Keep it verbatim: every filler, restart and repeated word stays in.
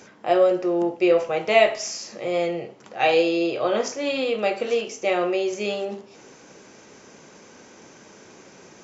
I want to pay off my debts, and I honestly my colleagues, they're amazing.